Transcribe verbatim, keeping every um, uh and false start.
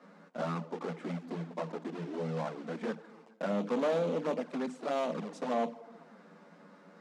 pokračují v tom kvantitativním uvolňování. Takže tohle je jedna taky věc, která docela